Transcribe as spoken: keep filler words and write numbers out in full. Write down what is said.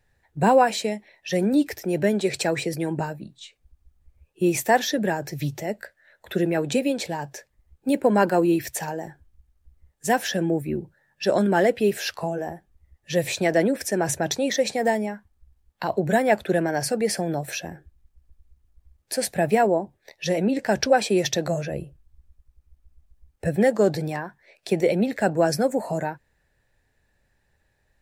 Bała się, że nikt nie będzie chciał się z nią bawić. Jej starszy brat Witek, który miał dziewięć lat, nie pomagał jej wcale. Zawsze mówił, że on ma lepiej w szkole, że w śniadaniówce ma smaczniejsze śniadania, a ubrania, które ma na sobie, są nowsze. Co sprawiało, że Emilka czuła się jeszcze gorzej. Pewnego dnia, kiedy Emilka była znowu chora,